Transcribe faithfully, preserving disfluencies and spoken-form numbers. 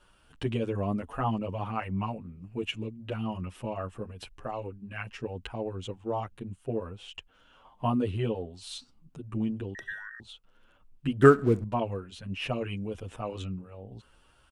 together on the crown of a high mountain, which looked down afar from its proud natural towers of rock and forest, on the hills, the dwindled hills, begirt with bowers and shouting with a thousand rills.